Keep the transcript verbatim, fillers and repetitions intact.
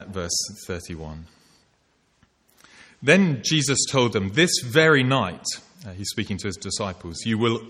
Verse thirty-one. Then Jesus told them, "This very night," uh, he's speaking to his disciples, "you will